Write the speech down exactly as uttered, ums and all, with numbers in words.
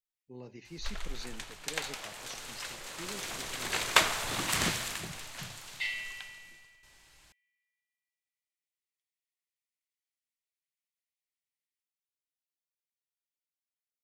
L'edifici presenta tres etapes constructives diferenciades.